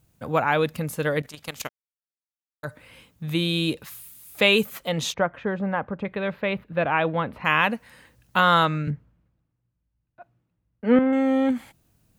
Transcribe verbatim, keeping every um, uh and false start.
what I would consider a deconstruction. The faith and structures in that particular faith that I once had, um, mm,